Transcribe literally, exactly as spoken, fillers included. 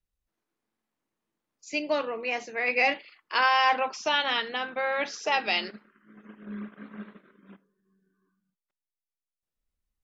Single room, yes, very good. Uh, Roxana, number seven.